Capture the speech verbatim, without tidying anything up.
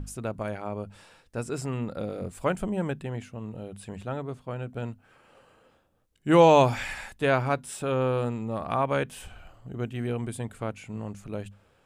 Gäste dabei habe. Das ist ein äh, Freund von mir, mit dem ich schon äh, ziemlich lange befreundet bin. Ja, der hat äh, eine Arbeit, über die wir ein bisschen quatschen und vielleicht